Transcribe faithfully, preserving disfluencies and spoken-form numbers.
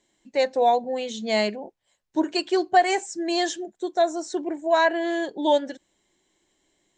arquiteto ou algum engenheiro, porque aquilo parece mesmo que tu estás a sobrevoar eh, Londres.